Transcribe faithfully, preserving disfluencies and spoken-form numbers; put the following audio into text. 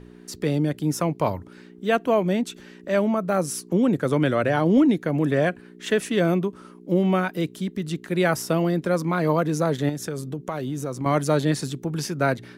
C P M aqui em São Paulo. E atualmente é uma das únicas, ou melhor, é a única mulher chefiando uma equipe de criação entre as maiores agências do país, as maiores agências de publicidade.